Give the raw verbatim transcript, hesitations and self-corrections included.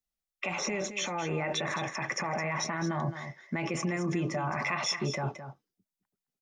Gellir troi i edrych ar ffactorau allanol, megis mewnfudo ac allfudo.